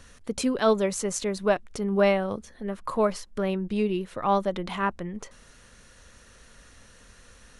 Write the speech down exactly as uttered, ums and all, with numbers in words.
The two elder sisters wept and wailed, and of course blamed Beauty for all that had happened.